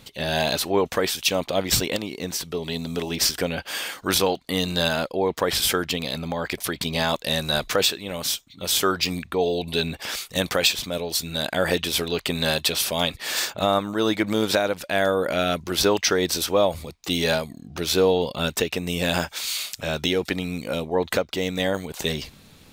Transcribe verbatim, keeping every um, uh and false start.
Uh, as oil prices jumped, obviously any instability in the Middle East is going to result in uh, oil prices surging and the market freaking out, and uh, precious, you know, a surge in gold and and precious metals, and uh, our hedges are looking uh, just fine. Um, really good moves out of our uh, Brazil trades as well, with the uh, Brazil uh, taking the uh, uh, the opening uh, World Cup game there with a